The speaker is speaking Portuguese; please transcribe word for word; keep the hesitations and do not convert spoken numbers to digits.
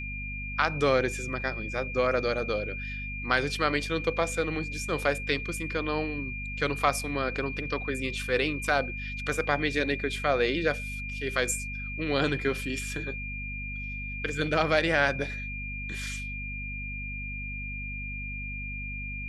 Adoro esses macarrões, adoro, adoro, adoro. Mas ultimamente eu não tô passando muito disso, não. Faz tempo, assim, que eu não que eu não faço uma... que eu não tento uma coisinha diferente, sabe? Tipo essa parmegiana aí que eu te falei, já que faz um ano que eu fiz. Precisando dar uma variada.